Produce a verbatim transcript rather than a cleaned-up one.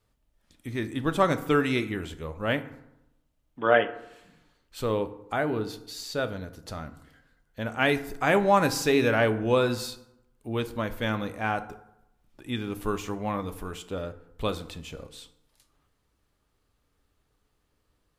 We're talking thirty-eight years ago, right? Right. So I was seven at the time. And I I want to say that I was with my family at either the first or one of the first uh, Pleasanton shows.